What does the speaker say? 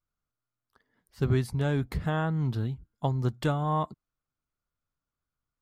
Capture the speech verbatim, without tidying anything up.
There is no candy on the dart.